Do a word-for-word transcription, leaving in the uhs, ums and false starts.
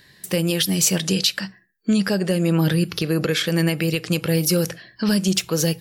Да нежное сердечко. Никогда мимо рыбки, выброшенной на берег, не пройдет, водичку закинет.